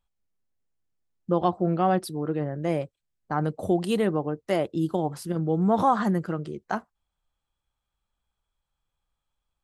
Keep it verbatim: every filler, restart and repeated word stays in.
너가 공감할지 모르겠는데 나는 고기를 먹을 때 이거 없으면 못 먹어 하는 그런 게 있다?